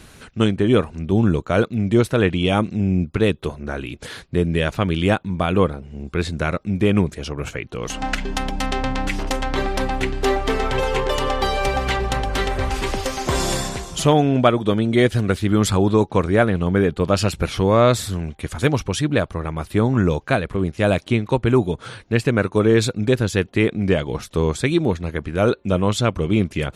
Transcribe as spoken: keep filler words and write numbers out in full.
no interior dun local de hostalería preto dali. Dende a familia valoran presentar denuncias sobre os feitos. Son Baruch Domínguez recibe un saúdo cordial en nome de todas as persoas que facemos posible a programación local e provincial aquí en Cope Lugo neste mércores dezasete de agosto. Seguimos na capital da nosa provincia.